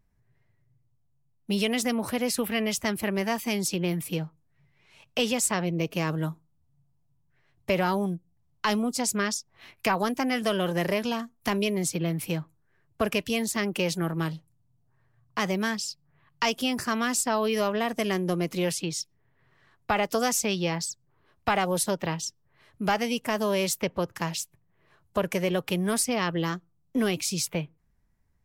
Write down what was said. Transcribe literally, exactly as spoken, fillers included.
Millones de mujeres sufren esta enfermedad en silencio. Ellas saben de qué hablo. Pero aún hay muchas más que aguantan el dolor de regla también en silencio, porque piensan que es normal. Además, hay quien jamás ha oído hablar de la endometriosis. Para todas ellas, para vosotras, va dedicado este podcast, porque de lo que no se habla, no existe.